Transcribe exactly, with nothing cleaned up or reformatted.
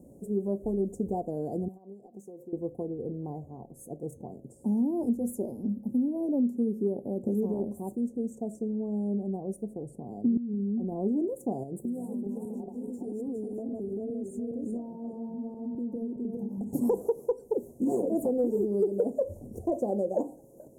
we've recorded together, and then how many episodes we've recorded in my house at this point. Oh, interesting. I think we've only done two here at this we house. We did a coffee taste testing one, and that was the first one. Mm-hmm. And now we're doing this one. So yeah. yeah. Wow. We did, we did. I was wondering if we were going to catch on to that.